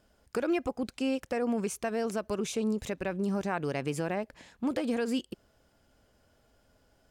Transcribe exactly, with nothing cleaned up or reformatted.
Kromě pokutky, kterou mu vystavil za porušení přepravního řádu revizorek, mu teď hrozí